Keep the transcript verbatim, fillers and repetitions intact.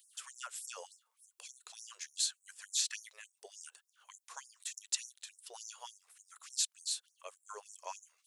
Those were not filled by the cloundries with their stagnant blood, are prone to detect and fly home from the crispness of early autumn.